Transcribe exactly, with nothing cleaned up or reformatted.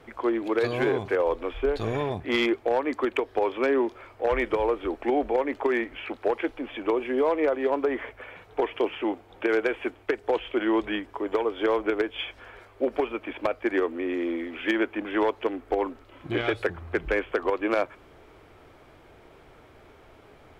koji uređuje to, te odnose to. I oni koji to poznaju, oni dolaze u klub, oni koji su početnici dođu i oni, ali onda ih, pošto su devedeset pet posto ljudi koji dolaze ovde već upoznati s materijom i žive tim životom po desetak, petnaestak godina,